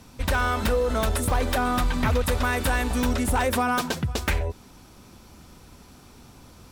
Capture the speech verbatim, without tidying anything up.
Time, no, not to spite time. I go take my time to decipher them.